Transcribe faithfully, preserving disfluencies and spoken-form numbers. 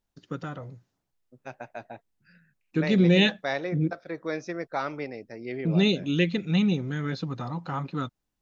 सच बता रहा हूँ। क्योंकि नहीं, मैं, लेकिन पहले इतना फ्रिक्वेंसी में काम भी नहीं था, ये भी बात नहीं है। लेकिन नहीं नहीं मैं वैसे बता रहा हूँ काम की बात।